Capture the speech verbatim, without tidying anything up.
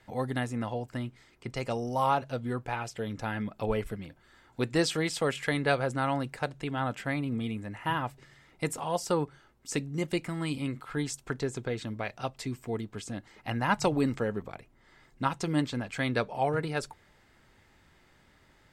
organizing the whole thing can take a lot of your pastoring time away from you. With this resource, Trained Up has not only cut the amount of training meetings in half, it's also significantly increased participation by up to forty percent. And that's a win for everybody. Not to mention that Trained Up already has